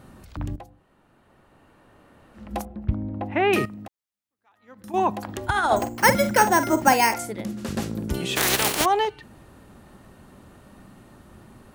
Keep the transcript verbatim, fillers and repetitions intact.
Hey! Your book! Oh, I just got that book by accident. You sure you don't want it?